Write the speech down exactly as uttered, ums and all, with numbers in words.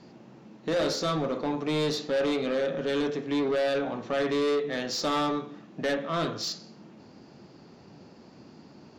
Here are some of the companies faring re relatively well on Friday and some that aren't.